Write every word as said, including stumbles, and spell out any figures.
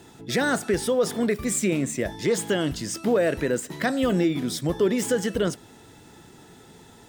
Já as pessoas com deficiência, gestantes, puérperas, caminhoneiros, motoristas de transporte